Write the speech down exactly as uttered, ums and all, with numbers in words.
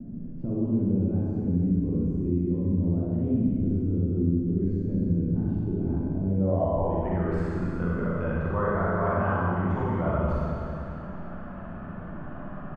So I wonder whether that's going to influence the, the Aussie dollar, A, because of the, the, the risk sentiment attached to that. I mean, there are probably bigger risks than, than, than to worry about right now, but we can talk about them.